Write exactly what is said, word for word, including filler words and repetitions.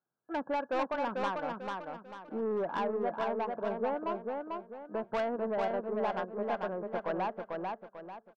Mezclar todo con las manos, manos. Y ahí le pones las tres yemas, después derretir la manteca con el chocolate, chocolate, chocolate.